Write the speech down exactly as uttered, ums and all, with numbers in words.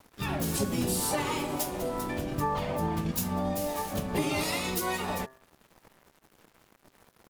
To be sad, be angry.